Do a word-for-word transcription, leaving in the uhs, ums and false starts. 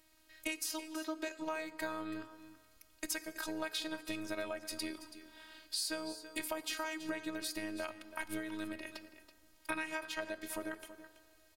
It's a little bit like, um, it's like a collection of things that I like to do. So if I try regular stand-up, I'm very limited. And I have tried that before. There